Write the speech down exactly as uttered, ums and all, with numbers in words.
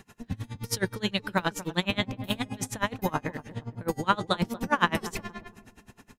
circling across land and beside water where wildlife thrives.